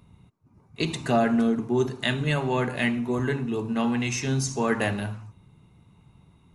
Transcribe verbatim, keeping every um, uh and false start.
It garnered both Emmy Award and Golden Globe nominations for Danner.